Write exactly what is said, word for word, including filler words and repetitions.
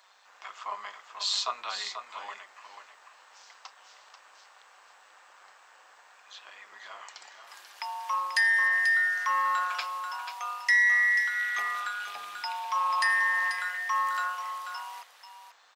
performing for Sunday, Sunday morning. morning. So here we go. Here we go.